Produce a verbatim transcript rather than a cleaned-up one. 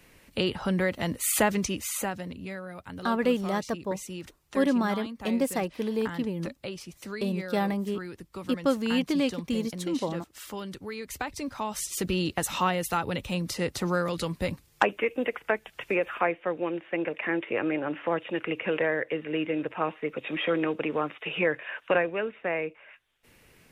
അവിടെ ഇല്ലാത്തപ്പോൾ ഒരു മരം എന്റെ സൈക്കിളിലേക്ക് വീണു. എനിക്കാണെങ്കിൽ ഇപ്പൊ വീട്ടിലേക്ക് തിരിച്ചും പോകണം. I didn't expect it to be as high for one single county. I mean, unfortunately, Kildare is leading the posse, which I'm sure nobody wants to hear. But I will say